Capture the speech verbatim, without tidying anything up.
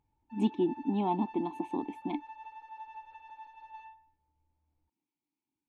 時期にはなってなさそうですね。